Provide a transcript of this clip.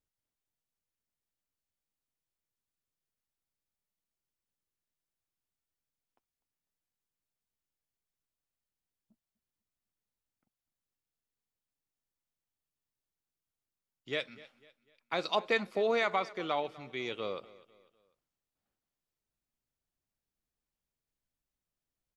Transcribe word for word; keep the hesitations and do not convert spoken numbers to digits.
Ja, als ob denn vorher was gelaufen wäre.